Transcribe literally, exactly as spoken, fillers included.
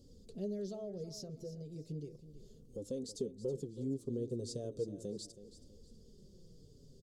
And there's always something that you can do. Well, thanks to both of you for making this happen. Thanks to